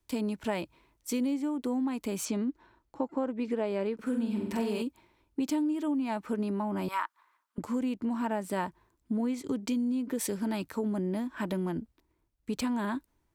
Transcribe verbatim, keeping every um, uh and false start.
मायथाइनिफ्राय जिनैजौ the' मायथाइसिम ख'खर बिग्रायारिफोरनि हेंथायै बिथांनि रौनियाफोरनि मावनाया घुरिद महाराजा मुइज उद दीननि गोसो होनायखौ मोननो हादोंमोन। बिथाङा